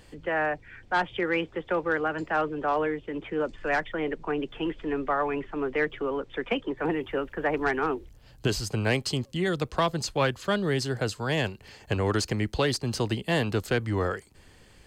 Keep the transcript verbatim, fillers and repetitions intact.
Uh, last year raised just over eleven thousand dollars in tulips, so I actually ended up going to Kingston and borrowing some of their tulips, or taking some of their tulips, because I had run out. This is the nineteenth year the province-wide fundraiser has ran, and orders can be placed until the end of February.